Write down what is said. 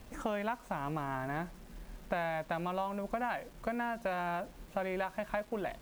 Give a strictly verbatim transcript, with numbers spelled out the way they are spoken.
เคยรักษามานะแต่แต่มาลองดูก็ได้ก็น่าจะสรีระคล้ายๆคุณแหละ